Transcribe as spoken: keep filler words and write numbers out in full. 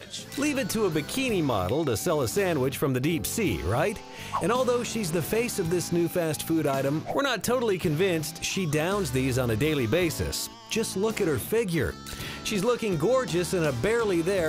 Leave it to a bikini model to sell a sandwich from the deep sea, right? And although she's the face of this new fast food item, we're not totally convinced she downs these on a daily basis. Just look at her figure. She's looking gorgeous in a barely there